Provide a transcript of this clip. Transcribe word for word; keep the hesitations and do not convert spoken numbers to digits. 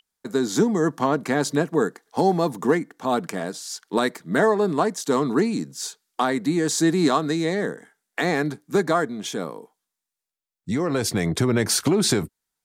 The Zoomer Podcast Network, home of great podcasts like Marilyn Lightstone Reads, Idea City on the Air, and The Garden Show. You're listening to an exclusive